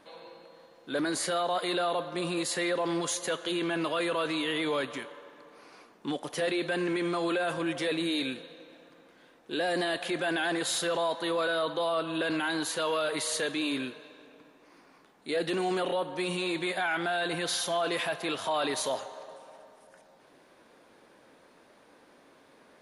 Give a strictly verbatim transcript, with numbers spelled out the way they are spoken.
لمن سار إلى ربه سيرا مستقيما غير ذي عوج مقتربا من مولاه الجليل لا ناكبا عن الصراط ولا ضالا عن سواء السبيل يدنو من ربه بأعماله الصالحة الخالصة